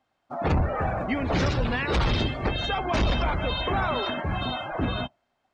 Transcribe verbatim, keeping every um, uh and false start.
You in trouble now? Someone's about to blow!